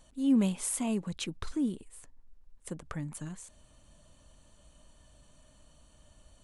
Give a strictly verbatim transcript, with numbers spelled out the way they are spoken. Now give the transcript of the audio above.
"You may say what you please," said the princess.